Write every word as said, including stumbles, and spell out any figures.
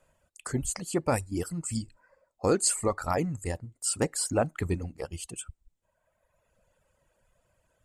Künstliche Barrieren wie Holzpflockreien werden zwecks Landgewinnung errichtet.